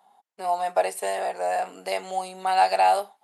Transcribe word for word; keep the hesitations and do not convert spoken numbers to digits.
No me parece de verdad de muy mal agrado